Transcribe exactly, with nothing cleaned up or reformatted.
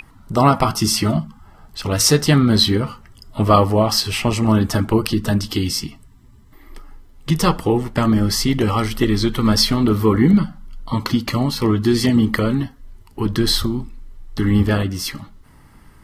Dans la partition, sur la septième mesure, on va avoir ce changement de tempo qui est indiqué ici. Guitar Pro vous permet aussi de rajouter des automations de volume en cliquant sur le deuxième icône au-dessous de l'univers édition.